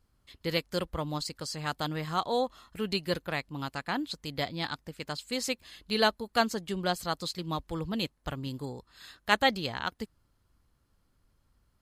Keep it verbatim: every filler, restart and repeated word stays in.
Direktur Promosi Kesehatan W H O, Rudiger Craig, mengatakan setidaknya aktivitas fisik dilakukan sejumlah seratus lima puluh menit per minggu. Kata dia, aktivitas